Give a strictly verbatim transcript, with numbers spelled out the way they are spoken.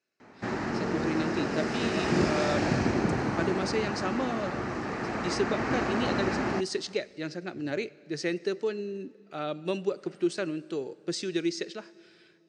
satu hari nanti. Tapi uh, pada masa yang sama, disebabkan ini adalah satu research gap yang sangat menarik, the center pun uh, membuat keputusan untuk pursue the research lah.